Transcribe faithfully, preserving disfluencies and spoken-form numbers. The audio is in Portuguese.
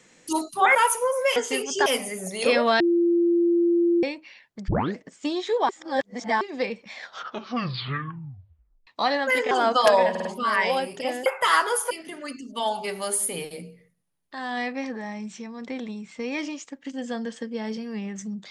pouquíssimas vezes, vezes, viu? Eu acho que se enjoar, de ver. Olha na aplicação. Tá sempre muito bom ver você. Ah, é verdade, é uma delícia. E a gente tá precisando dessa viagem mesmo.